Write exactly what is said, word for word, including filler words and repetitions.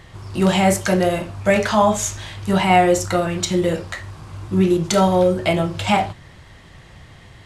your hair's gonna break off, your hair is going to look really dull and unkempt.